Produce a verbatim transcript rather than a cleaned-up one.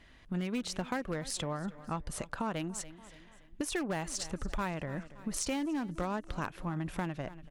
When they reached the hardware store, opposite Cotting's, Mister West, the proprietor, was standing on the broad platform in front of it,